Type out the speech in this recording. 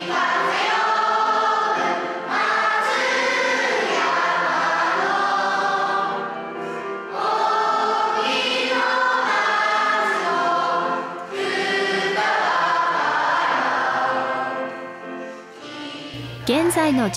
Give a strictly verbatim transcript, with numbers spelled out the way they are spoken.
現在の